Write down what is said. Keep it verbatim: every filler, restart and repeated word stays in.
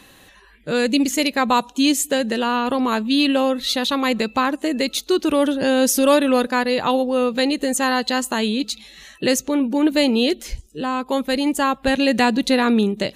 din Biserica Baptistă, de la Roma Vilor și așa mai departe. Deci tuturor surorilor care au venit în seara aceasta aici, le spun bun venit la conferința Perle de aducere aminte.